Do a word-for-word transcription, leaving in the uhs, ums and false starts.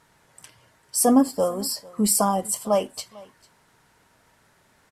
Some of those who saw its flight.